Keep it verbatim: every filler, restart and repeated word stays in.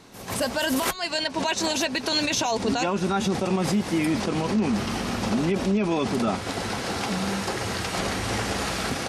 Це перед вами, і ви не побачили вже бетономішалку, так? Я вже почав тормозити і тормоз... ну, не, не було туди.